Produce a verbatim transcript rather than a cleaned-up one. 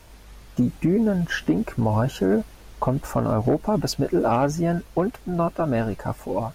Die Dünen-Stinkmorchel kommt von Europa bis Mittelasien und Nordamerika vor.